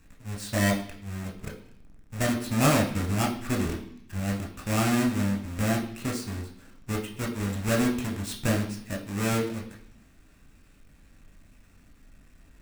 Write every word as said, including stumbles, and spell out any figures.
and soft and liquid. But its mouth was not pretty, and I declined the damp kisses which it was ready to dispense at will of